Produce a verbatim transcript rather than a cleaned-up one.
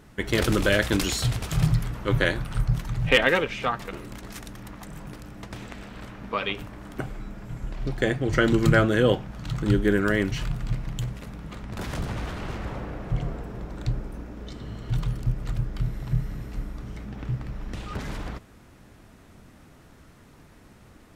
I camp in the back and just... Okay. Hey, I got a shotgun. Buddy. Okay, we'll try and move him down the hill, and you'll get in range.